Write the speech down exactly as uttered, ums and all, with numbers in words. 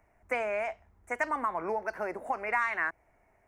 เจ๊เจ๊จะมาเหมารวมกระเทยทุกคนไม่ได้นะ